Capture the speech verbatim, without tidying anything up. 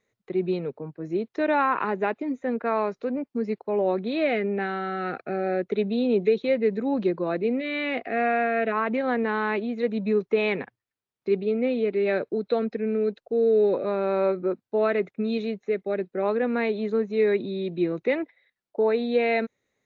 tribinu kompozitora, a zatim sam kao student muzikologije na uh, tribini dve hiljade druge. godine uh, radila na izradi biltena tribine, jer je u tom trenutku uh, pored knjižice, pored programa izlazio i bilten koji je